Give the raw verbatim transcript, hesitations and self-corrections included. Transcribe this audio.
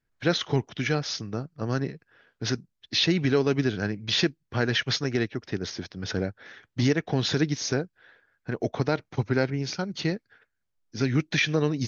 Biraz korkutucu aslında ama hani mesela şey bile olabilir. Hani bir şey paylaşmasına gerek yok Taylor Swift'in mesela. Bir yere konsere gitse hani o kadar popüler bir insan ki mesela yurt dışından onu